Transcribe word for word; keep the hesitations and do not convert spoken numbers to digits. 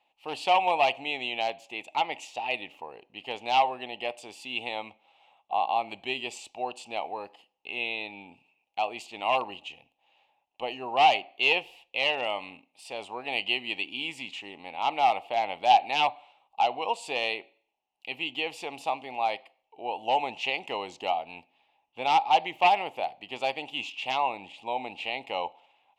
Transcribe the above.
for someone like me in the United States, I'm excited for it because now we're going to get to see him uh, on the biggest sports network in, at least in our region. But you're right. If Arum says we're going to give you the easy treatment, I'm not a fan of that. Now, I will say, if he gives him something like what Lomachenko has gotten, then I, I'd be fine with that because I think he's challenged Lomachenko